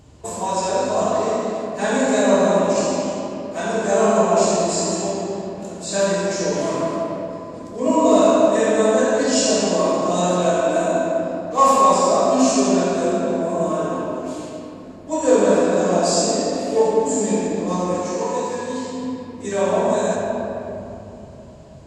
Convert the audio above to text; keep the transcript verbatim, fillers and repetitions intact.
Faciəli tarixi həmin qərardan başlayır. Həmin qərarla başlayırsa çox səhv etmiş olmaq. Bununla ermənilər ilk dəfə tarixlərində Qafqazda üç dövlətlərin quruluna nail olurlar. Bu dövlətin ərazisi doqquz min kvadrat kilometrlik İrəvan və